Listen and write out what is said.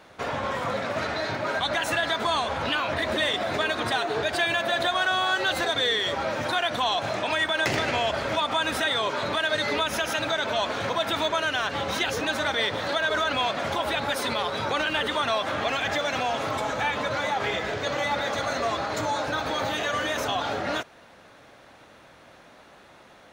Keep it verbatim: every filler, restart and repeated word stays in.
Agasira Japo, now big play, Banaguta, the China Jamano, Nasarabe, Korako, Omayabana Panmo, Wapanu Sayo, Banabari Kumasa and Gorako, Obato Banana, yes, Nasarabe, Banabanmo, Kofi Akasima, Bonana Jimano, Bono Achavanamo, and Gabriabe, Gabriabe Javanamo, two number of